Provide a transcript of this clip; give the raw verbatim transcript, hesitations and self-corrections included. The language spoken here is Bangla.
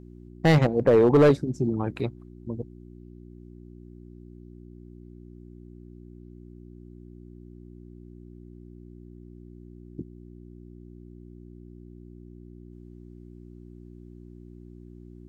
হ্যাঁ হ্যাঁ, ওটাই, ওগুলাই শুনছিলাম আর কি।